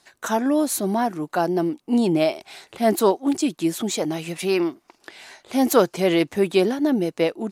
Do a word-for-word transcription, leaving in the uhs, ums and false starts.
Carlos Somaruka nam nine lenzo unji gi sungshe na yuprim. Lenzo tere pyoge lana mebe